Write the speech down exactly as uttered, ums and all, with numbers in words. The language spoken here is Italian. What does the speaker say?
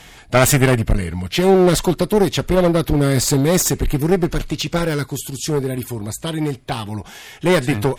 dalla Sederai di Palermo. C'è un ascoltatore che ci ha appena mandato una sms perché vorrebbe partecipare alla costruzione della riforma, stare nel tavolo. Lei ha sì. detto